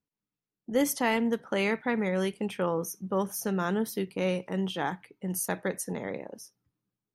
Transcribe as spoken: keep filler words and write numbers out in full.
This time, the player primarily controls both Samanosuke and Jacques in separate scenarios.